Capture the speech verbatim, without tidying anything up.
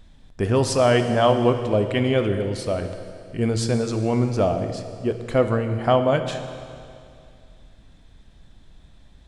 The hillside now looked like any other hillside, innocent as a woman's eyes, yet covering how much?